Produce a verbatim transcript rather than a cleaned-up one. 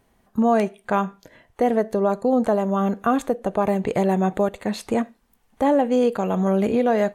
Moikka! Tervetuloa kuuntelemaan Astetta parempi elämä podcastia. Tällä viikolla mulla oli ilo ja